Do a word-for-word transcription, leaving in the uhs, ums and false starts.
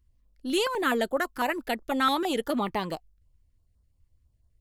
Leave நாள்ல கூட current cut பண்ணாம இருக்க மாட்டாங்க.